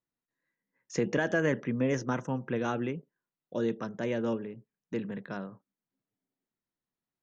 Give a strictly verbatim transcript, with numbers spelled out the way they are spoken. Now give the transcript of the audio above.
Se trata del primer smartphone plegable o de pantalla doble del mercado.